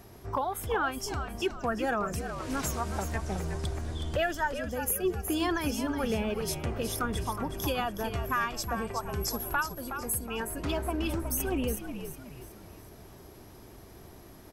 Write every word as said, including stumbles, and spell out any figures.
confiante e poderosa na sua própria perna. Eu já ajudei centenas de mulheres com questões como queda, caspa recorrente, falta de crescimento e até mesmo psoríase.